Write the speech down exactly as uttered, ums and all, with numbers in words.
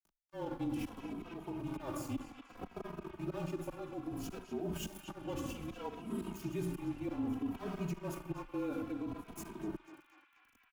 kombinacji bilansie całego budżetu przyszło właściwie około trzydzieści milionów. Tak idzie na sprawę tego deficytu.